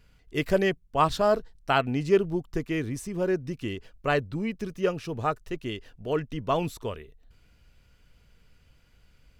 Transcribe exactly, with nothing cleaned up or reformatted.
এখানে পাসার তার নিজের বুক থেকে রিসিভারের দিকে প্রায় দুই তৃতীয়াংশ ভাগ থেকে বলটি বাউন্স করে।